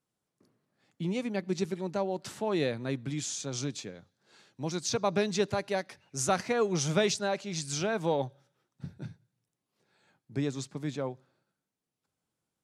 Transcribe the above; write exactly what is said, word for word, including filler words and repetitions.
I nie wiem, jak będzie wyglądało twoje najbliższe życie. Może trzeba będzie tak jak Zacheusz wejść na jakieś drzewo, by Jezus powiedział: